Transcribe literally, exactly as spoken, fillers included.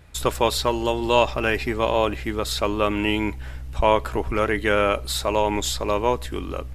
Mustafa sallallahu aleyhi ve alihi ve sellem'nin pak ruhlarıga salom-u salavat yo'llab,